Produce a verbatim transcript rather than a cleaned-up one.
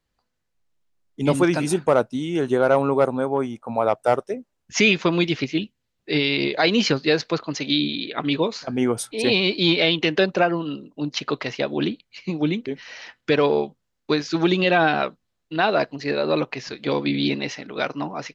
¿Y no fue difícil para ti el llegar a un lugar nuevo y como adaptarte? Sí, fue muy difícil. Eh, a inicios, ya después conseguí amigos Amigos, y, sí, y- e intentó entrar un, un chico que hacía bullying, bullying, sí, pero pues su bullying era nada considerado a lo que so- yo viví en ese lugar, ¿no? Así